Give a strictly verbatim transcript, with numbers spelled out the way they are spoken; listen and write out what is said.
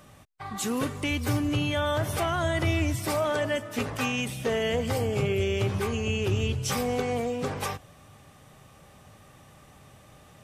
झूठी दुनिया सारी स्वार्थ की सहेली छे।